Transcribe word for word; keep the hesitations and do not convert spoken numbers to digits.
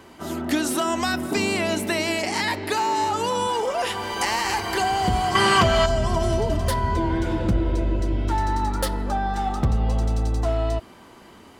Cause all my fears, they echo, echo.